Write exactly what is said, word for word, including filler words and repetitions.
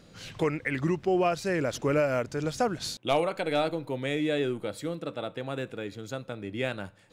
con el grupo base de la Escuela de Artes Las Tablas. La obra, cargada con comedia y educación, tratará temas de tradición santanderiana,